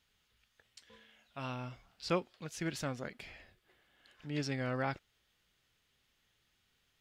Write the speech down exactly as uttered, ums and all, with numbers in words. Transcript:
Uh, so let's see what it sounds like. I'm using a rack